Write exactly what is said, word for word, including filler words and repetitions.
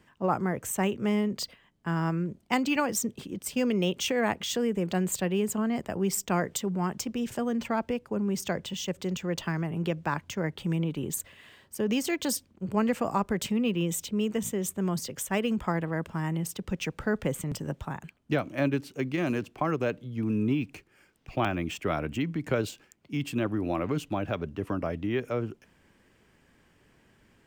a lot more excitement. Um, and, you know, it's it's human nature, actually. They've done studies on it, that we start to want to be philanthropic when we start to shift into retirement and give back to our communities. So these are just wonderful opportunities. To me, this is the most exciting part of our plan, is to put your purpose into the plan. Yeah, and it's, again, it's part of that unique planning strategy, because each and every one of us might have a different idea of